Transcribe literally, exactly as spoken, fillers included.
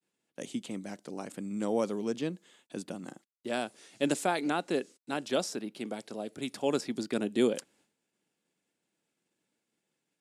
that he came back to life, and no other religion has done that. Yeah, and the fact, not that, not just that he came back to life, but he told us he was going to do it.